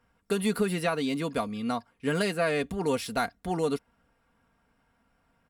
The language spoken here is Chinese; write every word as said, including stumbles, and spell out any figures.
根据科学家的研究表明呢，人类在部落时代，部落的